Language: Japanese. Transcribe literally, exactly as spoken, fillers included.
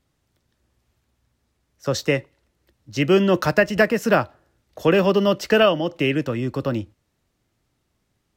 そして自分の形だけすらこれほどの力を持っているということに、